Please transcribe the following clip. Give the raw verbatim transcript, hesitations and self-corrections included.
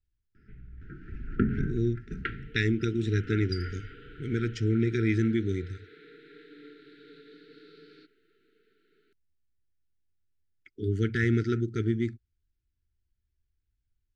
वो टाइम का कुछ रहता नहीं था उनका, मेरा छोड़ने का रीज़न भी वही था। ओवर टाइम मतलब वो कभी भी